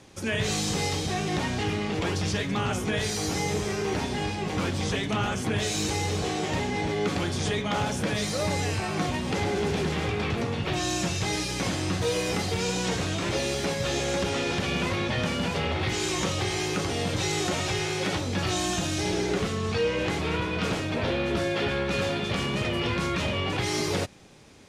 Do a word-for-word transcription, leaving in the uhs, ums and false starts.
Snake, when she shake my snake, when she shake my snake, when she shake my snake.